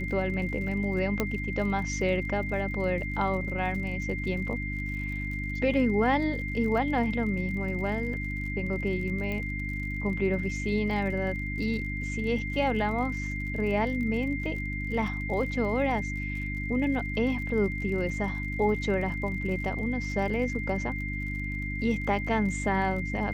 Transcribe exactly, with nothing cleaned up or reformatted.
Actualmente me mudé un poquitito más cerca para poder ahorrarme ese tiempo, pero igual, igual no es lo mismo, igual tengo que irme, cumplir oficina, ¿verdad? Y si es que hablamos realmente las ocho horas, uno no es productivo esas ocho horas completas, uno sale de su casa y está cansado, o sea,